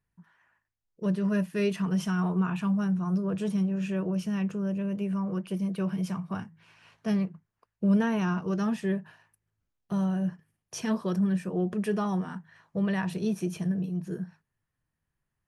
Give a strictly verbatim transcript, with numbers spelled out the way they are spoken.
我就会非常的想要马上换房子。我之前就是我现在住的这个地方，我之前就很想换，但无奈呀，我当时呃签合同的时候我不知道嘛，我们俩是一起签的名字。